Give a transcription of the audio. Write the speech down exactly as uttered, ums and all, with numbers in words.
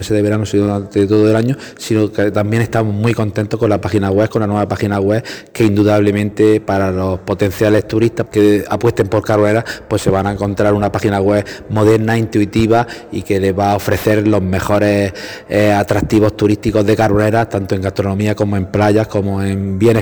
de verano, sino durante todo el año, sino que también estamos muy contentos con la página web, con la nueva página web, que indudablemente para los potenciales turistas que apuesten por Carboneras, pues se van a encontrar una página web moderna, intuitiva y que les va a ofrecer los mejores eh, atractivos turísticos de Carboneras, tanto en gastronomía como en playas, como en bienes